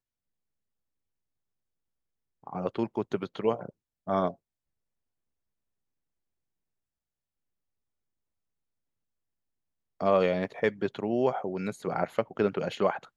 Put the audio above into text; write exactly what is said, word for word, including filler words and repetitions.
على طول كنت بتروح؟ اه. اه يعني تحب تروح والناس تبقى عارفاك وكده، ما تبقاش لوحدك.